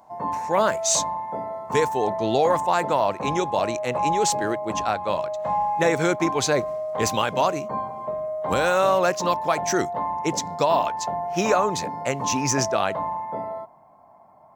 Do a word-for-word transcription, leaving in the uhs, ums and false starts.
price. Therefore, glorify God in your body and in your spirit, which are God's. Now, you've heard people say, it's my body. Well, that's not quite true. It's God's. He owns it, and Jesus died